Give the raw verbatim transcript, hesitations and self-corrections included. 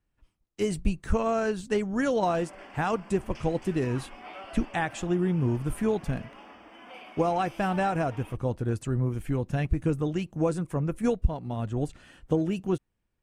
is because they realized how difficult it is to actually remove the fuel tank. Well, I found out how difficult it is to remove the fuel tank because the leak wasn't from the fuel pump modules. The leak was